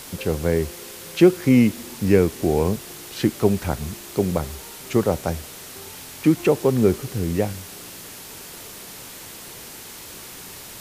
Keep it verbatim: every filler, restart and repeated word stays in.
trở về trước khi giờ của sự công thẳng, công bằng. Chúa ra tay. Chúa cho con người có thời gian.